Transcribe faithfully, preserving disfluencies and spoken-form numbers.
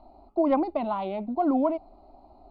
กูยังไม่เป็นไรกูก็รู้ดิ